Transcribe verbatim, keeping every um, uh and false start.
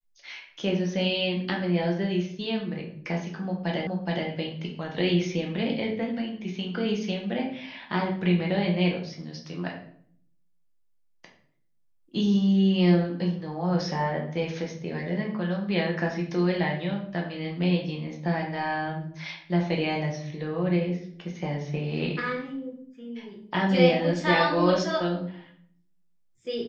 que eso es en, a mediados de diciembre, casi como para, como para el veinticuatro de diciembre, es del veinticinco de diciembre al primero de enero, si no estoy mal. Y, em, y no, o sea, de festivales en Colombia casi todo el año. También en Medellín está la, la Feria de las Flores, que se hace Ay, sí. a Yo he mediados de escuchado mucho, agosto. sí,